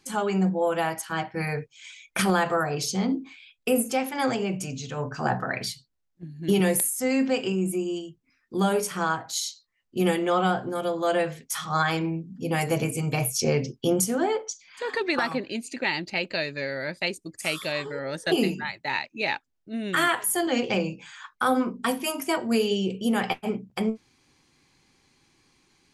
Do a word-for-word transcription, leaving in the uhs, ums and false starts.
toe in the water type of collaboration is definitely a digital collaboration. Mm-hmm. You know, super easy, low touch, you know, not a not a lot of time, you know, that is invested into it. So it could be like um, an Instagram takeover or a Facebook takeover or something like that. Yeah. Mm. Absolutely. Um, I think that we, you know, and and